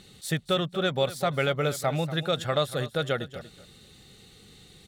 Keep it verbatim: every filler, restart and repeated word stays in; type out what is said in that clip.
ଶୀତ ଋତୁରେ ବର୍ଷା ବେଳେବେଳେ ସାମୁଦ୍ରିକ ଝଡ଼ ସହିତ ଜଡ଼ିତ ।